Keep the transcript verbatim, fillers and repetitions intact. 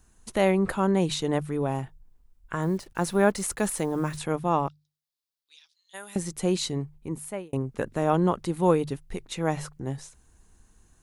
their incarnation everywhere. And, as we are discussing a matter of art, we have no hesitation in saying that they are not devoid of picturesqueness.